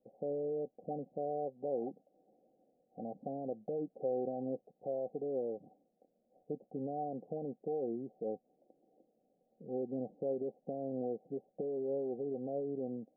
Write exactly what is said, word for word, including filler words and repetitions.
said twenty-five volt, and I found a date code on this capacitor of sixty-nine twenty-three, so we're going to say this thing was, this stereo was either made in